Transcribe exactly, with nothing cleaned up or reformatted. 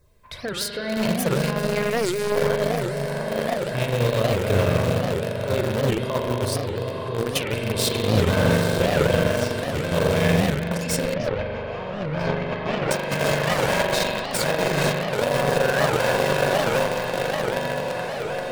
Toasting into the kind of like a like what do you call those which make you skin